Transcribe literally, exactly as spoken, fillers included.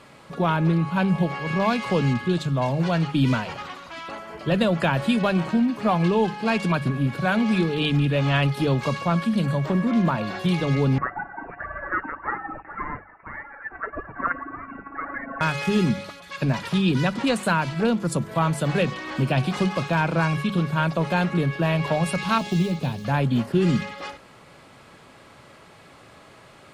กว่า หนึ่งพันหกร้อย คนเพื่อฉลองวันปีใหม่และในโอกาสที่วันคุ้มครองโลกใกล้จะมาถึงอีกครั้ง วี โอ เอ มีรายงานเกี่ยวกับความคิดเห็นของคนรุ่นใหม่ที่กังวลมากขึ้นขณะที่นักวิทยาศาสตร์เริ่มประสบความสำเร็จในการคิดค้นปะการังที่ทนทานต่อการเปลี่ยนแปลงของสภาพภูมิอากาศได้ดีขึ้น